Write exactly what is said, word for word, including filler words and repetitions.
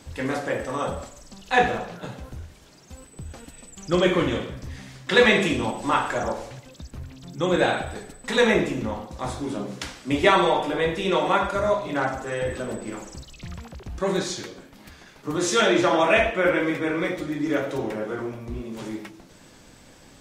Che mi aspettano, eh? Eh già. Nome e cognome. Clementino Maccaro. Nome d'arte. Clementino. Ah, scusami. Mi chiamo Clementino Maccaro, in arte Clementino. Professione. Professione, diciamo, rapper, e mi permetto di dire attore per un minimo di